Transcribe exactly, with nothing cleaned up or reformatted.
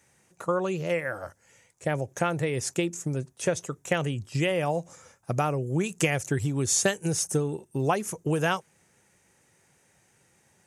curly hair. Cavalcante escaped from the Chester County Jail about a week after he was sentenced to life without